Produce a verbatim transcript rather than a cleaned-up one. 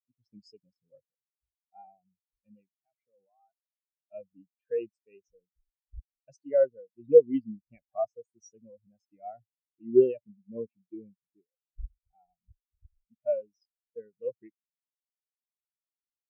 interesting signals to work with. Um, and they capture a lot of the trade space of S D Rs. Are, there's no reason you can't process this signal with an S D R, but you really have to know what you're doing to do it, um, because they're low frequency.